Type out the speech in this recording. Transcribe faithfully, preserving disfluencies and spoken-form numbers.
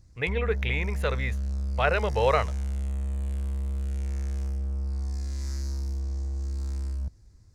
നിങ്ങളുടെ cleaning service പരമ ബോറാണ്.